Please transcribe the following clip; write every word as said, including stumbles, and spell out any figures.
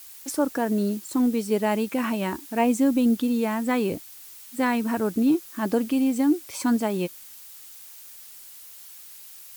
सरकारनि संबिजिरारि गाहाया रायजो बेंगिरिया जायो, जाय भारतनि हादोरगिरिजों थिसनजायो।